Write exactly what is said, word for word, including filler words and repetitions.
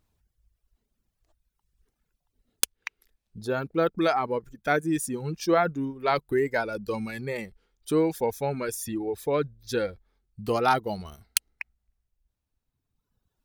Dzeŋkple kple abɔƒitadi si ŋutsua ɖu la koe gale dɔme nɛ tso fɔfɔme si wòfɔ dze dɔ la gɔme.